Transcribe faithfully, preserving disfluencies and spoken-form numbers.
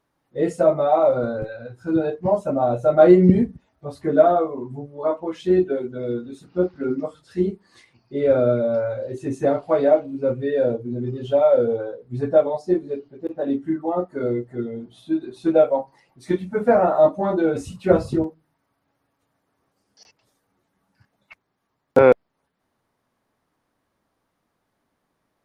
Et ça m'a, euh, très honnêtement, ça m'a, ça m'a ému parce que là, vous vous rapprochez de, de, de ce peuple meurtri et, euh, et c'est, c'est incroyable. Vous avez, euh, vous avez déjà, euh, vous êtes avancé, vous êtes peut-être allé plus loin que, que ceux, ceux d'avant. Est-ce que tu peux faire un, un point de situation?